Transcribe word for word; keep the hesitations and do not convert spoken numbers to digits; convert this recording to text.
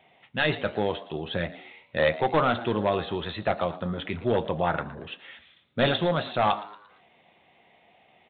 Näistä koostuu se kokonaisturvallisuus ja sitä kautta myöskin huoltovarmuus. Meillä Suomessa